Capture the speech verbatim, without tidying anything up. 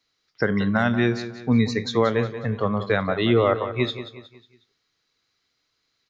Terminales unisexuales en tonos de amarillo a rojizos.